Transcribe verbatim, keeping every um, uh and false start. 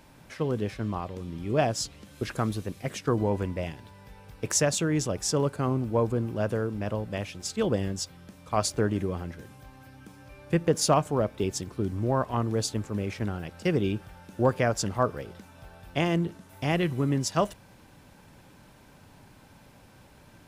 Special edition model in the U S, which comes with an extra woven band. Accessories like silicone, woven, leather, metal, mesh, and steel bands cost thirty to one hundred dollars. Fitbit software updates include more on-wrist information on activity, workouts, and heart rate, and added women's health